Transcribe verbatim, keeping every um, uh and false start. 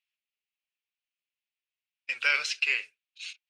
Entonces, ¿qué?